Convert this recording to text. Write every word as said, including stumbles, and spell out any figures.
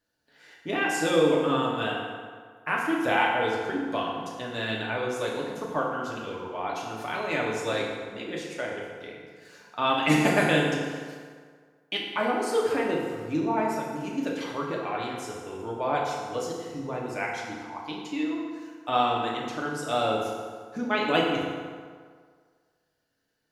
Yeah, so, um, after that, I was pretty bummed, and then I was, like, looking for partners in Overwatch, and then finally I was like, "Maybe I should try a different game." Um, and and I also kind of realized that maybe the target audience of Overwatch wasn't who I was actually talking to, um, in terms of who might like me